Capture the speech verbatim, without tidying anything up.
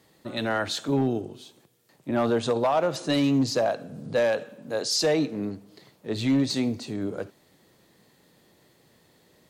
in our schools. You know, there's a lot of things that that that Satan is using to